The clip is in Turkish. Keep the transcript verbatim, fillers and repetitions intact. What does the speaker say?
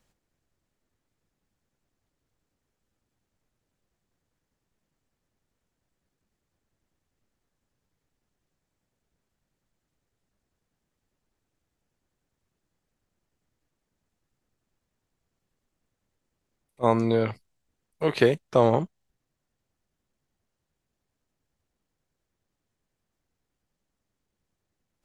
Anlıyorum. Okey, tamam.